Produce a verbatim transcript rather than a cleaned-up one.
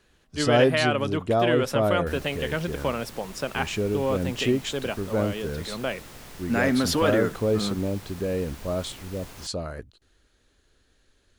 Du är det här, vad duktig du är. Sen får jag inte tänka, jag kanske inte får den responsen. Äsch, då tänkte jag inte berätta vad jag tycker om dig. Nej, men så är det ju. Mm.